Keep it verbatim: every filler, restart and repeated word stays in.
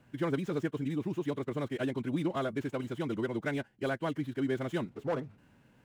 Peticiones de visas a ciertos individuos rusos y a otras personas que hayan contribuido a la desestabilización del gobierno de Ucrania y a la actual crisis que vive esa nación. This morning,